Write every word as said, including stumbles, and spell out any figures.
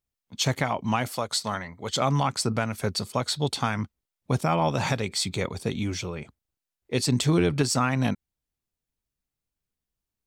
check out MyFlexLearning, which unlocks the benefits of flexible time without all the headaches you get with it usually. Its intuitive design and